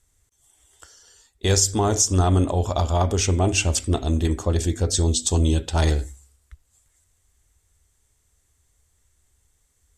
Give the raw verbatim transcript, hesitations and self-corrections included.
Erstmals nahmen auch arabische Mannschaften an dem Qualifikationsturnier teil.